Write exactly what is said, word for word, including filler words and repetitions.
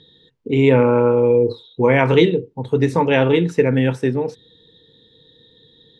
Et euh, ouais, avril, entre décembre et avril, c'est la meilleure saison.